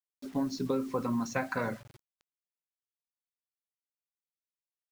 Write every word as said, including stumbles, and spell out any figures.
responsible for the massacre.